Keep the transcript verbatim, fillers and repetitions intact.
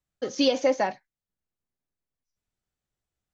Sí, es César.